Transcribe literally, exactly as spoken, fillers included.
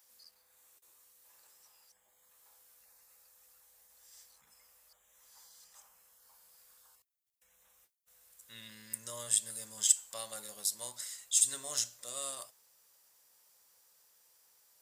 Hmm, non, je ne les mange pas malheureusement. Je ne mange pas